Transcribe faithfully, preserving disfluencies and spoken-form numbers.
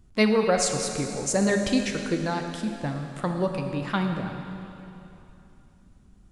They were restless pupils, and their teacher could not keep them from looking behind them.